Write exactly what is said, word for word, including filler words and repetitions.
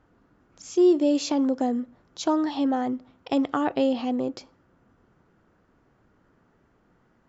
Se Ve Shanmugam, Chong Heman, and R A Hamid.